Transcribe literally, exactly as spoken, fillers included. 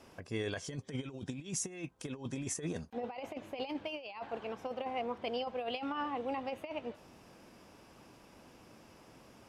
a que la gente que lo utilice, que lo utilice bien. Me parece excelente idea, porque nosotros hemos tenido problemas algunas veces